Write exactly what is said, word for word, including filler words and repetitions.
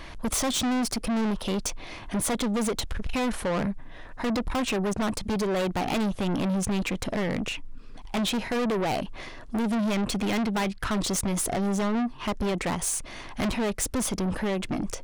With such news to communicate, and such a visit to prepare for, her departure was not to be delayed by anything in his nature to urge, and she hurried away, leaving him to the undivided consciousness of his own happy address, and her explicit encouragement.